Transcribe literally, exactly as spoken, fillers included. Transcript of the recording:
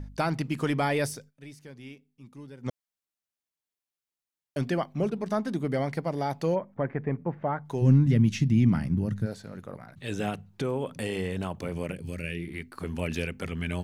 tanti piccoli bias rischiano di includere. È un tema molto importante di cui abbiamo anche parlato qualche tempo fa con gli amici di Mindwork, se non ricordo male. Esatto, e no, poi vorrei, vorrei coinvolgere perlomeno